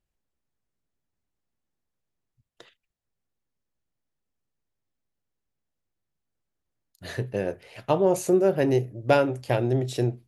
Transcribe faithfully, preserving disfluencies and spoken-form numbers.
Evet. Ama aslında hani ben kendim için